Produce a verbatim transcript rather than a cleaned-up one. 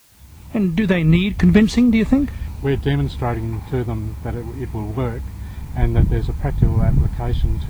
And do they need convincing, do you think? We're demonstrating to them that it, it will work and that there's a practical application